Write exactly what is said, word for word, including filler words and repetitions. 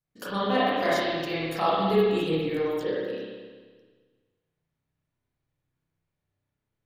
Combat depression during cognitive behavioral therapy.